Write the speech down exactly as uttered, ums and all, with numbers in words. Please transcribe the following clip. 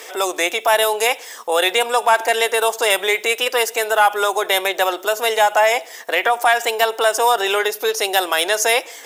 लोग देख ही पा रहे होंगे। और यदि हम लोग बात कर लेते हैं दोस्तों एबिलिटी की, तो इसके अंदर आप लोगों को डैमेज डबल प्लस मिल जाता है, rate of fire single plus है और रिलोड स्पीड सिंगल माइनस है।